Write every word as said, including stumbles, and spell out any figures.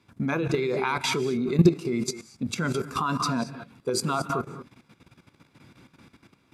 metadata actually indicates in terms of content that's not per